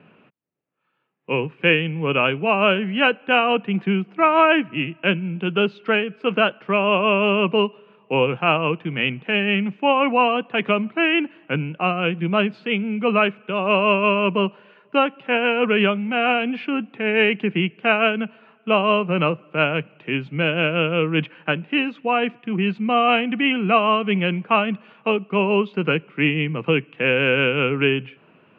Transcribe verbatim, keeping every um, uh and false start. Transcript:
Oh, fain would I wive, yet doubting to thrive, he entered the straits of that trouble, or how to maintain, for what I complain, and I do my single life double. The care a young man should take if he can, love and affect his marriage, and his wife to his mind be loving and kind, a ghost of the cream of her carriage.